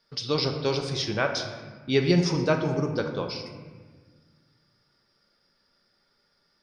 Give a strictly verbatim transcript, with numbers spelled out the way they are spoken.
Tots dos actors aficionats i havien fundat un grup d'actors.